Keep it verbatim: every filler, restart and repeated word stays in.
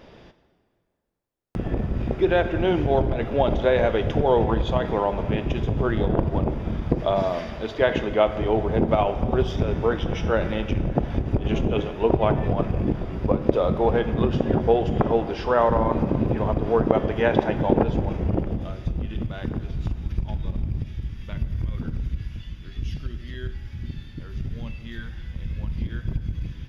Good afternoon, Moore Medic One. Today I have a Toro recycler on the bench. It's a pretty old one. Uh, it's actually got the overhead valve wrist that breaks the Stratton engine. It just doesn't look like one. But uh, go ahead and loosen your bolts to hold the shroud on. You don't have to worry about the gas tank on this one. Uh, to get it back, this is on the back of the motor. There's a screw here, there's one here, and one here.